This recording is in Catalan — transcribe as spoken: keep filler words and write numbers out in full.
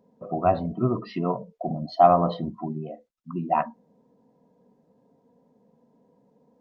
La fugaç introducció començava la simfonia, brillant.